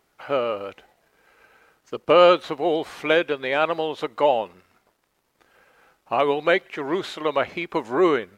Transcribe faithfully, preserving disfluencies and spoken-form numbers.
heard. The birds have all fled and the animals are gone. I will make Jerusalem a heap of ruin,